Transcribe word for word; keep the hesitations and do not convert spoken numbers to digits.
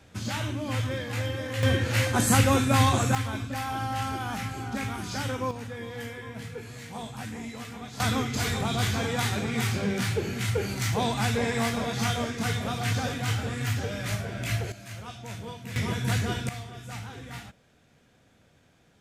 اسد الله دمنده که محشر بوده ها علیون و شرون کیف بشر یعنیشه ها علیون و شرون کیف بشر یعنیشه رب حکمی تجلا